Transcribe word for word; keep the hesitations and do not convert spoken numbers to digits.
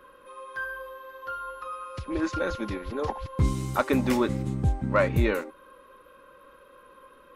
Let me just mess with you, you know? I can do it right here.